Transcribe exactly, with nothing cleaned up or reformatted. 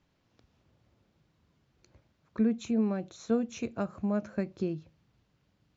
включи матч сочи ахмат хоккей